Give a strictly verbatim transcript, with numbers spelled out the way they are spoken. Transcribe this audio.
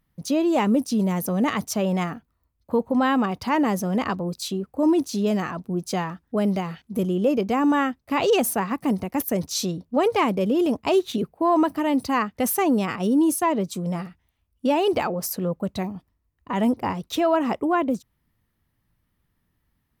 Najeriya miji na zaune a China ko kuma mata na zaune a Bauchi ko miji yana Abuja, wanda dalilai da dama ka iya sa hakan ta kasance, wanda dalilin aiki ko makaranta ta sanya a yi nisa da juna, yayin da a wasu lokutan a rinƙa kewar haɗuwa da juna.